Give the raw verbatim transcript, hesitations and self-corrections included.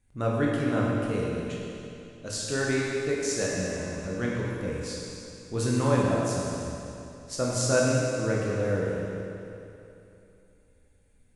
Mavericky Maverickage, a sturdy, thick-set man with a wrinkled face, was annoyed about something, some sudden irregularity.